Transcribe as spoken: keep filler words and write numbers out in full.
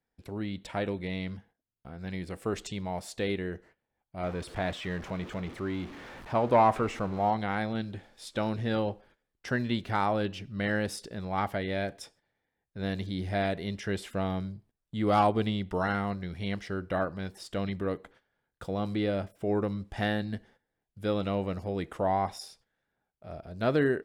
three title game. And then he was a first-team All-Stater uh, this past year in twenty twenty-three. Held offers from Long Island, Stonehill, Trinity College, Marist, and Lafayette. And then he had interest from UAlbany, Brown, New Hampshire, Dartmouth, Stony Brook, Columbia, Fordham, Penn, Villanova, and Holy Cross. Uh, another